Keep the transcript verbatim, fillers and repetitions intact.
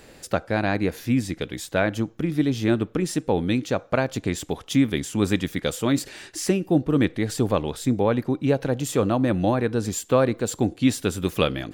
Destacar a área física do estádio, privilegiando principalmente a prática esportiva em suas edificações, sem comprometer seu valor simbólico e a tradicional memória das históricas conquistas do Flamengo.